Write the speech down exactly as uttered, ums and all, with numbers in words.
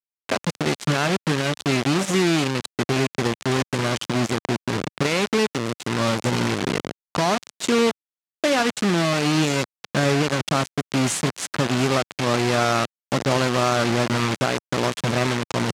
Tradicionali pri našoj viziji, nećete prilike da čujete našu viziju kulturnog pregled, imat ćemo zanimljivu jednu gošću, najavit ćemo i jedan časopis Srpska vila koja odoleva jednom zaista lošem vremenu kome